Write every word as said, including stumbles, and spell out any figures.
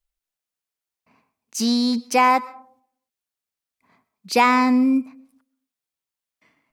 鸡胗、粘